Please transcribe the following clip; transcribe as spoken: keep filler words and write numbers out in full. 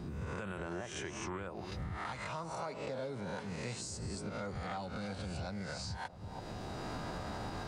than an electric drill. I can't quite get over that this is the boat that Alberta was lending us.